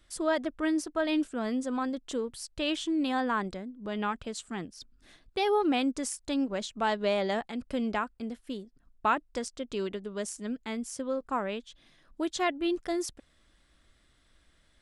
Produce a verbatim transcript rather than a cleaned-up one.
who had the principal influence among the troops stationed near London, were not his friends. They were men distinguished by valour and conduct in the field, but destitute of the wisdom and civil courage which had been conspicuous